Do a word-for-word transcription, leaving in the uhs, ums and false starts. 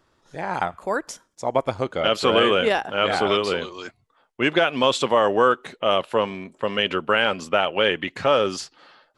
yeah. court. It's all about the hookups. Absolutely. Right? Yeah. Absolutely. Yeah, absolutely. We've gotten most of our work uh, from from major brands that way because